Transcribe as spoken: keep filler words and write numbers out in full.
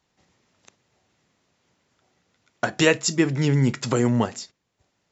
опять тебе в дневник твою мать